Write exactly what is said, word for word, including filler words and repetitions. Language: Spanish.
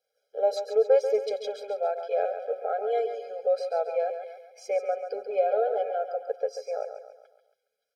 Los clubes de Checoslovaquia, Rumania y Yugoslavia se mantuvieron en la competición.